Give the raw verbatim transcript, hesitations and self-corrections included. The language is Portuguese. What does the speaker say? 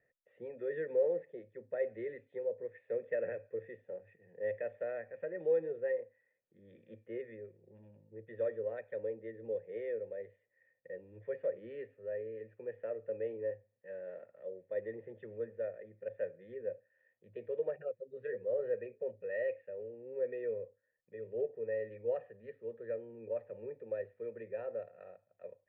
Sim, dois irmãos que, que o pai deles tinha uma profissão que era profissão, é, caçar, caçar demônios, né? E, e teve um episódio lá que a mãe deles morreram, mas é, não foi só isso. Daí eles começaram também, né? A, a, o pai dele incentivou eles a ir para essa vida. E tem toda uma relação dos irmãos, é bem complexa. Um, um é meio, meio louco, né? Ele gosta disso, o outro já não gosta muito, mas foi obrigado a, a